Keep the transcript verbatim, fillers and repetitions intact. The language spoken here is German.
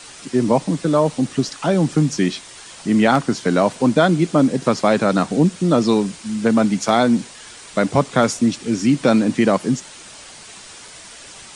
im Wochenverlauf und plus dreiundfünfzig im Jahresverlauf. Und dann geht man etwas weiter nach unten. Also wenn man die Zahlen beim Podcast nicht sieht, dann entweder auf Instagram